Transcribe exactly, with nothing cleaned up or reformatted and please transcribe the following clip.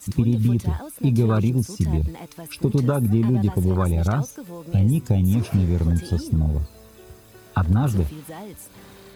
перебитых и говорил себе, что туда, где люди побывали раз, они, конечно, вернутся снова. Однажды